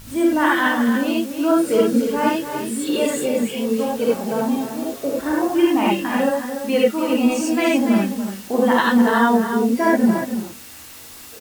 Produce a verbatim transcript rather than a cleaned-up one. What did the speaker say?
जेब्ला आं बे क्लोजेटनिफ्राय G S S नि रकेट खालामनायखौ अख्राङाव बिरनाय आरो बेखौ एगेन्सटि नायदोंमोन अब्ला आं रावखौनो गारदोंमोन।